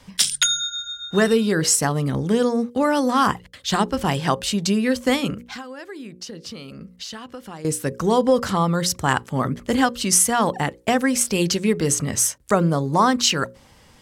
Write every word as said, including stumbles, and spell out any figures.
Whether you're selling a little or a lot, Shopify helps you do your thing. However you cha-ching, Shopify is the global commerce platform that helps you sell at every stage of your business. From the launch your